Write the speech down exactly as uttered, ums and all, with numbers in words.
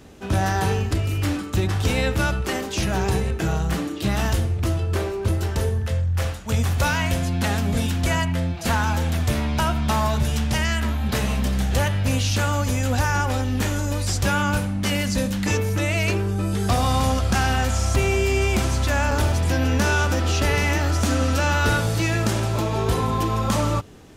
To give up and try again. We fight and we get tired of all the ending. Let me show you how a new start is a good thing. All I see is just another chance to love you. Oh.